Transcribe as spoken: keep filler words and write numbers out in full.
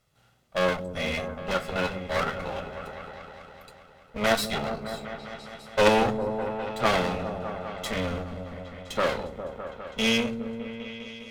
of a definite article. Masculines, O, tone, to, toe. E,